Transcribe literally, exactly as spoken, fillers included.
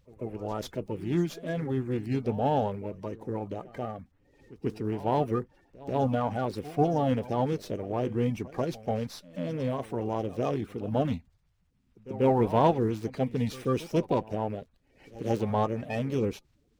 over the last couple of years, and we reviewed them all on web bike world dot com. With the Revolver, Bell now has a full line of helmets at a wide range of price points, and they offer a lot of value for the money. The Bell Revolver is the company's first flip-up helmet. It has a modern angular